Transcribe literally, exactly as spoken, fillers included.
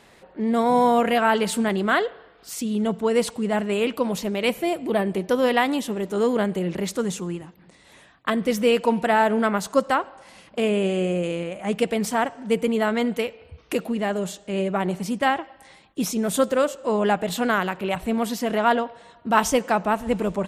No regales un animal si no puedes cuidar de él como se merece durante todo el año y sobre todo durante el resto de su vida. Antes de comprar una mascota, eh, hay que pensar detenidamente qué cuidados eh, va a necesitar y si nosotros o la persona a la que le hacemos ese regalo va a ser capaz de proporcionar